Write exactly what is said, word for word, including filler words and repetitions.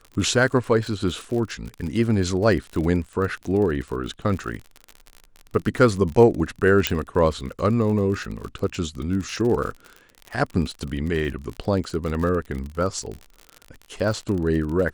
who sacrifices his fortune and even his life to win fresh glory for his country. But because the boat which bears him across an unknown ocean or touches the new shore happens to be made of the planks of an American vessel, a castaway wreck